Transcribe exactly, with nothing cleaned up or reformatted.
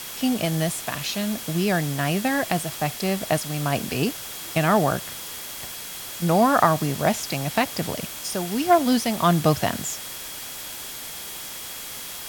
Working in this fashion, we are neither as effective as we might be in our work, nor are we resting effectively. So we are losing on both ends.